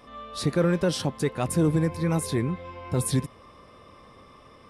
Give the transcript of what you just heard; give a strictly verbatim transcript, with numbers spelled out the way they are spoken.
সে কারণে তার সবচেয়ে কাছের অভিনেত্রী নাসরিন তার স্মৃতি